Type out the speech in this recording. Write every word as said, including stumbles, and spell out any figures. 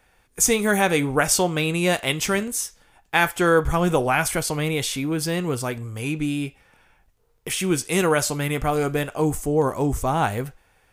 seeing her have a WrestleMania entrance after probably the last WrestleMania she was in was like maybe if she was in a WrestleMania, it probably would have been oh four or oh five.